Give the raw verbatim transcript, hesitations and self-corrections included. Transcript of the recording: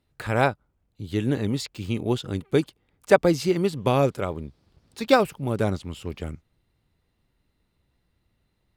خرا ییٚلہ نہٕ أمس کٕہنۍ اوس أنٛدۍ پٔکۍ، ژےٚ پزِہے أمس بال ترٛاوٕنۍ۔ ژٕ کیٛاہ اوسکھ میدانس منٛز سونچان؟